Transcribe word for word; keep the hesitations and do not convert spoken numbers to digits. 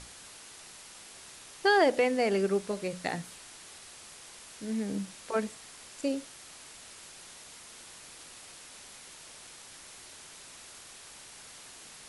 Todo depende del grupo que estás. Ujú, Por sí.